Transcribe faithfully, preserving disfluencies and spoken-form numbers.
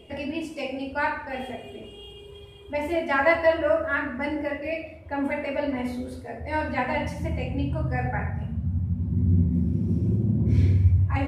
कि भी इस टेक्निक को आप कर सकते हैं। वैसे ज़्यादातर लोग आंख बंद करके कंफर्टेबल महसूस करते हैं और ज़्यादा अच्छे से टेक्निक को कर पाते हैं।